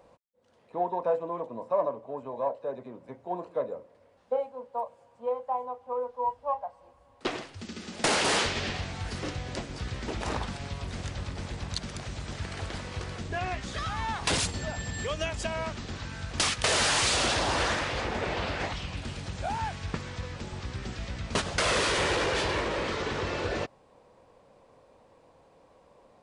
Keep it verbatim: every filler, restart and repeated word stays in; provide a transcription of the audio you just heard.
共同対処能力のさらなる向上が期待できる絶好の機会である。米軍と自衛隊の協力を強化し、You're there, sir!